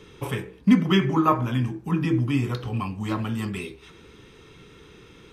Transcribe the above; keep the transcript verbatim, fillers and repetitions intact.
fait ni boubé bolla blali no olde boubé yera to manguya malien be